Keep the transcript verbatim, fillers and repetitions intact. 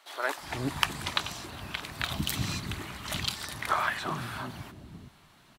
Right. Right off.